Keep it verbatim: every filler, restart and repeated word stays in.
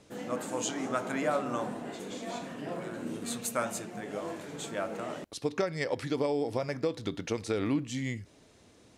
no, tworzyli materialną substancję tego świata. Spotkanie obfitowało w anegdoty dotyczące ludzi,